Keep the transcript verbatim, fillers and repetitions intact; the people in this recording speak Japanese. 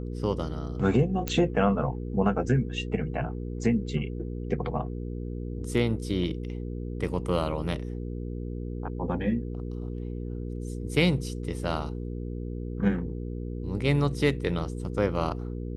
そうだな。無限の知恵ってなんだろう。もうなんか全部知ってるみたいな。全知ってことかな。全知ってことだろうね。なるほどね。全知ってさ、うん。無限の知恵っていうのは例えば